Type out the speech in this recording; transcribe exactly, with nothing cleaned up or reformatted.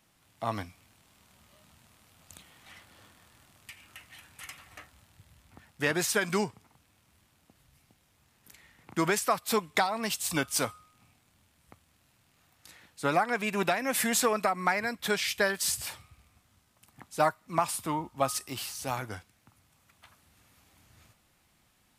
Amen. Wer bist denn du? Du bist doch zu gar nichts nütze. Solange wie du deine Füße unter meinen Tisch stellst, sag, machst du, was ich sage.